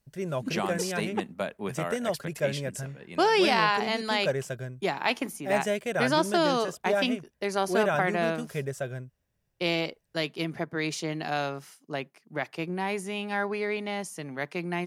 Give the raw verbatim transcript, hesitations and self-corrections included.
John's statement, but with our expectations of it. You know? Well, yeah, and like, yeah, I can see that. There's also, I think, there's also a part of it, like in preparation of like recognizing our weariness and recognizing